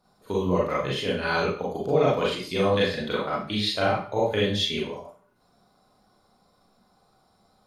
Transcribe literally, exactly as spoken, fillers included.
Fútbol profesional, ocupó la posición de centrocampista ofensivo.